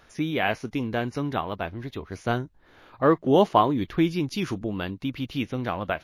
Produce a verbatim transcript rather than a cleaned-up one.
C E S 订单增长了 百分之九十三， 而国防与推进技术部门 D P T 增长了 百分